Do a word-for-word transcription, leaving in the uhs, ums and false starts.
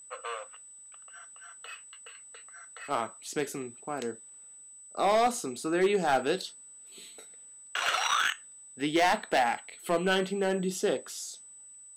Ah, just makes them quieter. Awesome, so there you have it. The Yak Bak from nineteen ninety-six.